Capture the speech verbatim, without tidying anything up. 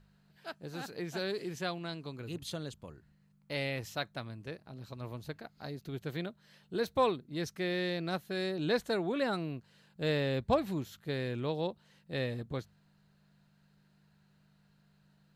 Eso es, esa, esa una en concreto. Gibson Les Paul. Exactamente, Alejandro Fonseca, ahí estuviste fino. Les Paul, y es que nace Lester William eh, Poifus, que luego, eh, pues